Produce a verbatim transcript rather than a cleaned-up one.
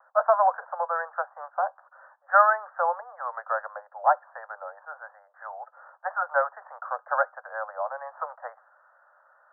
Let's have a look at some other interesting facts. During filming, Ewan McGregor made lightsaber noises as he dueled. This was noticed and cor- corrected early on, and in some cases...